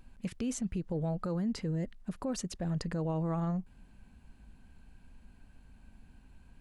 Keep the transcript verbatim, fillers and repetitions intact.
If decent people won't go into it, of course it's bound to go all wrong.